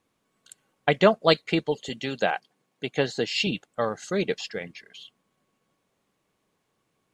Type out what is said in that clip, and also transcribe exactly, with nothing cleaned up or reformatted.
I don't like people to do that, because the sheep are afraid of strangers.